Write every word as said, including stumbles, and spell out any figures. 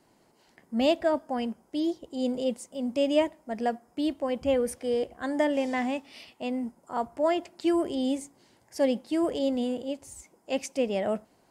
make a point P in its interior, मतलब P point है उसके अंदर लेना है, and point Q is sorry Q in its exterior, और